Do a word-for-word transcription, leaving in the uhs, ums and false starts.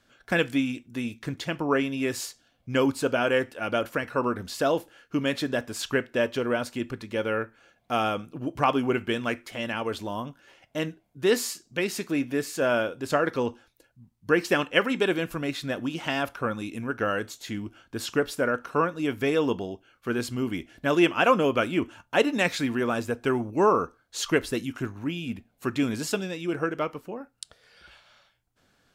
kind of the the contemporaneous notes about it, about Frank Herbert himself, who mentioned that the script that Jodorowsky had put together um, w- probably would have been like ten hours long. And this, basically, this uh, this article breaks down every bit of information that we have currently in regards to the scripts that are currently available for this movie. Now, Liam, I don't know about you. I didn't actually realize that there were scripts that you could read for Dune. Is this something that you had heard about before?